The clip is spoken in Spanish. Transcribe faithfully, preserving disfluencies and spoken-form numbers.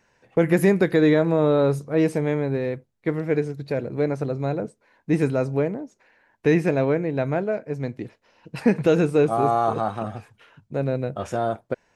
Porque siento que, digamos, hay ese meme de ¿qué prefieres escuchar, las buenas o las malas? Dices las buenas, te dicen la buena y la mala es mentira. Entonces, es, es- Ah, ajá, ajá. no, no, no. O sea,